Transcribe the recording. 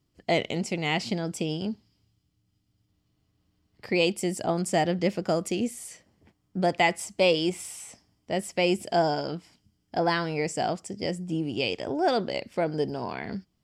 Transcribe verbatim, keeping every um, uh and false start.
an international team creates its own set of difficulties. But that space, that space of allowing yourself to just deviate a little bit from the norm